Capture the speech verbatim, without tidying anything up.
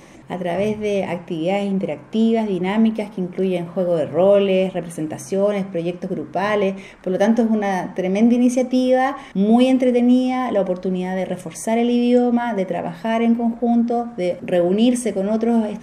a través de actividades interactivas, dinámicas, que incluyen juego de roles, representaciones, proyectos grupales. Por lo tanto, es una tremenda iniciativa, muy entretenida, la oportunidad de reforzar el idioma, de trabajar en conjunto, de reunirse con otros